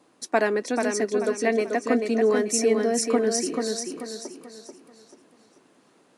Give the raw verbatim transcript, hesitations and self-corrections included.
Los parámetros del segundo planeta continúan siendo desconocidos.